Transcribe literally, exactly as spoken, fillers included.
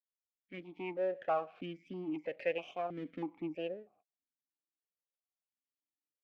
Vegetable cow feces is a traditional meat cuisine.